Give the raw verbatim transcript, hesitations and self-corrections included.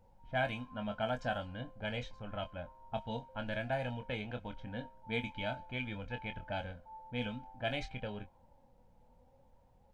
Sharing நம்ம கலாச்சாரம்னு கணேஷ் சொல்றாப்ல. அப்போ அந்த ரெண்டாயிரம் முட்டை எங்க போச்சுன்னு வேடிக்கையா கேள்வி ஒன்றை கேட்டிருக்காரு. மேலும் கணேஷ் கிட்ட ஒரு